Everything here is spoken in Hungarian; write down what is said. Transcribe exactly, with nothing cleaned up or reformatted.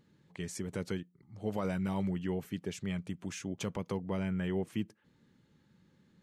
készítve, tehát hogy hova lenne amúgy jó fit, és milyen típusú csapatokban lenne jó fit.